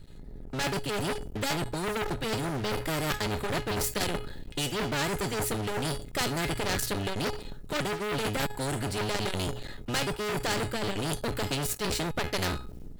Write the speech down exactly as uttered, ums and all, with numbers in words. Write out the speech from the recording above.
మడకేరి దాని పూర్వపు పేరు మెర్కార అని కూడా పిలుస్తారు. ఇది భారతదేశంలోని కర్ణాటక రాష్ట్రంలోని కొడగు లేదా కూర్గ్ జిల్లాలోని మడికేరి తాలూకాలోని ఒక హిల్ స్టేషన్ పట్టణం.